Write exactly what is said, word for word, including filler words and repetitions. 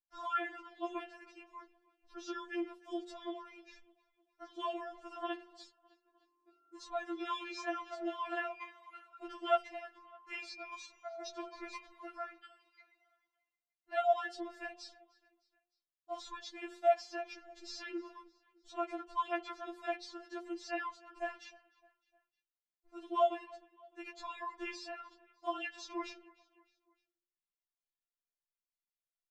Lower than the lower to the keyboard, preserving the full tone range, and lower for the buttons. This way the melody sounds loud out, with the left hand on the bass notes, crystal crisp with the right. Now on to effects. I'll switch the effects section to single, so I can apply different effects to the different sounds in the patch. For the low end, the guitar or bass sound, I'll add distortion.